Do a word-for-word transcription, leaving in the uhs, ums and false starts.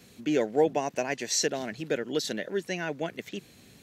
be a robot that I just sit on and he better listen to everything I want. If he